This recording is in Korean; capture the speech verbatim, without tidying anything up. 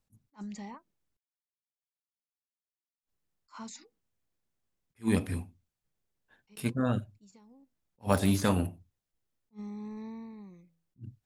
남자야? 가수? 배우야, 배우. 배우? 걔가, 이장우? 어, 맞아, 이상우. 음,